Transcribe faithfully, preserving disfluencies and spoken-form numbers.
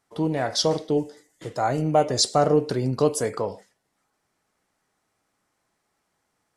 lotuneak sortu eta hainbat esparru trinkotzeko.